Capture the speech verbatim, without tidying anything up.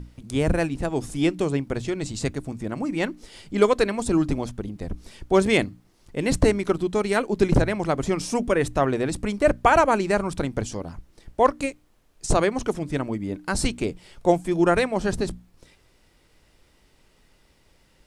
y he realizado cientos de impresiones y sé que funciona muy bien. Y luego tenemos el último Sprinter. Pues bien, en este microtutorial utilizaremos la versión súper estable del Sprinter para validar nuestra impresora, porque sabemos que funciona muy bien. Así que configuraremos este